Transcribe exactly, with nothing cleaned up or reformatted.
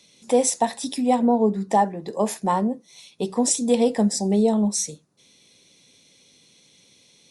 La vitesse particulièrement redoutable de Hoffmann est considérée comme son meilleur lancer.